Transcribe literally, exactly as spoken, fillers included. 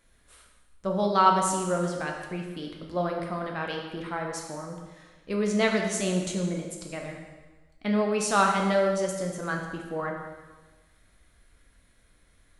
The whole lava sea rose about three feet. A blowing cone about eight feet high was formed. It was never the same two minutes together. And what we saw had no existence a month before.